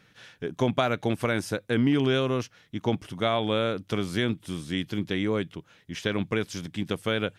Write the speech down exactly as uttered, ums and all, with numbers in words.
Compara com França a mil euros e com Portugal a trezentos e trinta e oito. Isto eram preços de quinta-feira